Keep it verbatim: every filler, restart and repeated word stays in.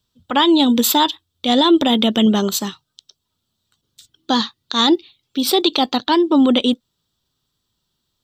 peran yang besar dalam peradaban bangsa. Bahkan, bisa dikatakan pemuda itu